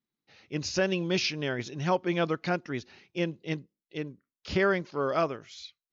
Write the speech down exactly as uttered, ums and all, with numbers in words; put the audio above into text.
in sending missionaries, in helping other countries, in, in, in caring for others.